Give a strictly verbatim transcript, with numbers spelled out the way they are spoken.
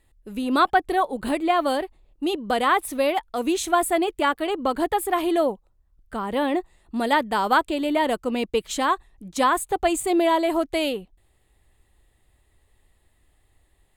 विमापत्र उघडल्यावर मी बराच वेळ अविश्वासाने त्याकडे बघतच राहिलो, कारण मला दावा केलेल्या रकमेपेक्षा जास्त पैसे मिळाले होते.